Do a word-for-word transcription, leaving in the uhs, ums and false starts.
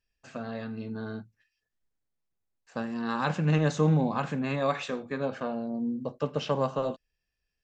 فيعني ما فيعني عارف ان هي سم وعارف ان هي وحشه وكده، فبطلت اشربها خالص.